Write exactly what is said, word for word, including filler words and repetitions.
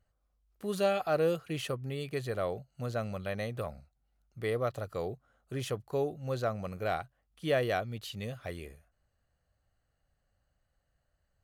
"पूजा आरो ऋषभनि गेजेराव मोजां मोनलायनाय दं, बे बाथ्राखौ ऋषभखौ मोजां मोनग्रा कियाया मिथिनो हायो।"